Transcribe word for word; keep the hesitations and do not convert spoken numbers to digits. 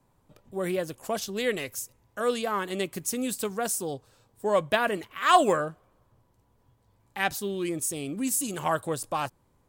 where he has a crushed larynx early on and then continues to wrestle for about an hour. Absolutely insane. We've seen hardcore spots